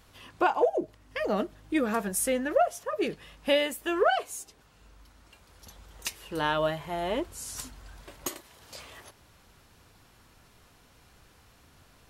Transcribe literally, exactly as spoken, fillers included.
But, oh, hang on, you haven't seen the rest, have you? Here's the rest. Flower heads.